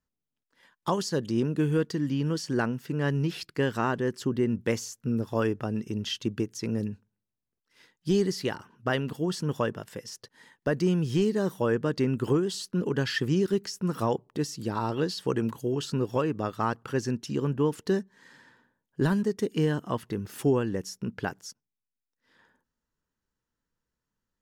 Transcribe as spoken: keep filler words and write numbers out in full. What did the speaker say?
Außerdem gehörte Linus Langfinger nicht gerade zu den besten Räubern in Stibitzingen. Jedes Jahr beim großen Räuberfest, bei dem jeder Räuber den größten oder schwierigsten Raub des Jahres vor dem großen Räuberrat präsentieren durfte, landete er auf dem vorletzten Platz.